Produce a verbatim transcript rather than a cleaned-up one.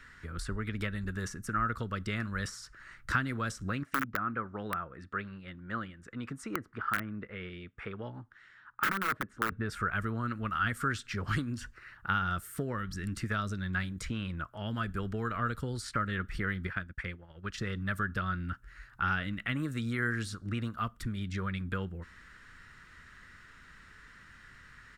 So we're going to get into this. It's an article by Dan Riss. Kanye West's lengthy Donda rollout is bringing in millions. And you can see it's behind a paywall. I don't know if it's like this for everyone. When I first joined uh, Forbes in two thousand nineteen, all my Billboard articles started appearing behind the paywall, which they had never done uh, in any of the years leading up to me joining Billboard.